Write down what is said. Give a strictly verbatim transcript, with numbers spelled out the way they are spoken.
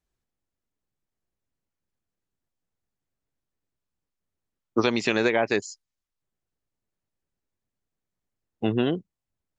Sus emisiones de gases. Ujú.